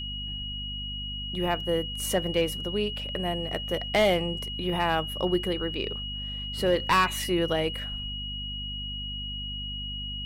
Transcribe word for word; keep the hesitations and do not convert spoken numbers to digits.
you have the seven days of the week, and then at the end, you have a weekly review. So it asks you, like,